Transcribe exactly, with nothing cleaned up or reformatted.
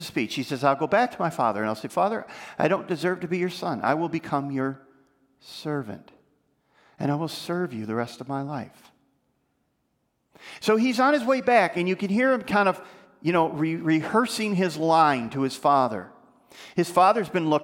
speech. He says, I'll go back to my father and I'll say, Father, I don't deserve to be your son. I will become your servant and I will serve you the rest of my life. So he's on his way back and you can hear him kind of, you know, re- rehearsing his line to his father. His father's been looking